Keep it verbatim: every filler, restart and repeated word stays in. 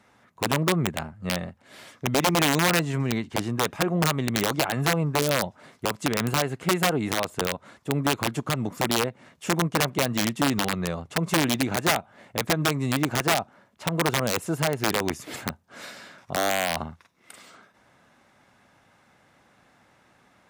그 정도입니다. 예. 미리미리 응원해 주신 분이 계신데 팔공삼일 님이 여기 안성인데요. 옆집 M사에서 K사로 이사 왔어요. 쫑디의 걸쭉한 목소리에 출근길 함께한 지 일주일이 넘었네요. 청취율 일 위 가자. 에프엠 댕진 일 위 가자. 참고로 저는 S사에서 일하고 있습니다. 아.